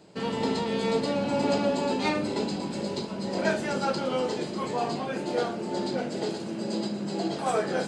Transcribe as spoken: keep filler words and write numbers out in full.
Gracias a todos, disculpa, molestia.